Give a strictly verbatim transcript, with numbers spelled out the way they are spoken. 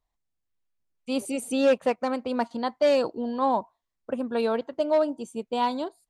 Sí, sí, sí, exactamente. Imagínate uno, por ejemplo, yo ahorita tengo veintisiete años